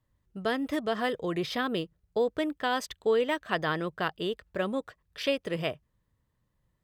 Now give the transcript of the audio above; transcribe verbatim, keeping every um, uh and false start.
बंधबहल ओडिशा में open cast कोयला खदानों का एक प्रमुख क्षेत्र है।